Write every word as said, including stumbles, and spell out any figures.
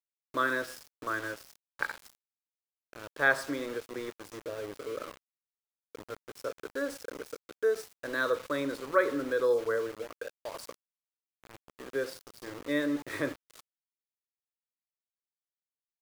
minus minus pass. Uh, pass meaning just leave the z values alone. So we hook this up to this, and this up to this, and now the plane is right in the middle where we want it. Awesome. Do this, zoom in, and